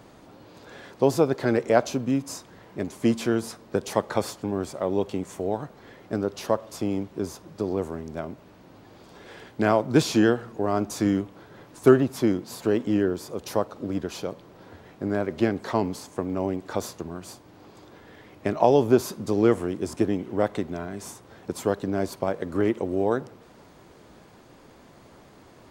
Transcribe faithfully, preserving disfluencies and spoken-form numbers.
Those are the kind of attributes and features that truck customers are looking for, and the truck team is delivering them. Now, this year, we're on to thirty-two straight years of truck leadership, and that, again, comes from knowing customers. And all of this delivery is getting recognized. It's recognized by a great award,